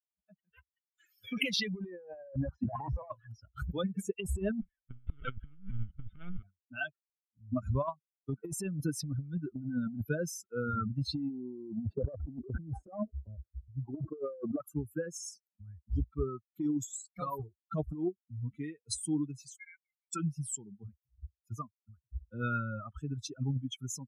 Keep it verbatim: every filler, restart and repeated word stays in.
كاين شي يقول لي ميرسي وين اس ام معاك مرحبا دونك اس ام انت سي محمد من فاس بديتي من شباب خمسه في جروب بلاك فلو فاس جروب كيوس كاو كافلو اوكي السولو درتي درتي السولو بوي سي سا ابخي درتي البوم بيوتيفول سونت